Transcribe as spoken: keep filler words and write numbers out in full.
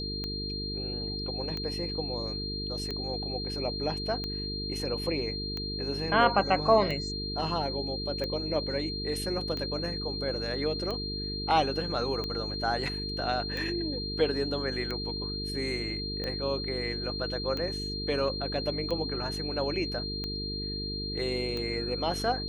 mm, como una especie, es como, no sé, como, como que se lo aplasta y se lo fríe. Entonces Ah, lo ponemos en la... patacones. Ajá, como patacones, no, pero ahí, ese en los patacones es con verde. Hay otro, ah, el otro es maduro, perdón, me estaba ya, estaba perdiéndome el hilo un poco. Sí, es como que los patacones, pero acá también como que los hacen una bolita eh, de masa